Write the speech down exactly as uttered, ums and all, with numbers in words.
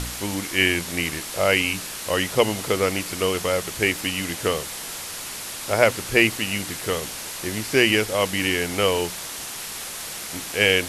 food is needed, that is, are you coming because I need to know if I have to pay for you to come? I have to pay for you to come. If you say yes, I'll be there, and no, and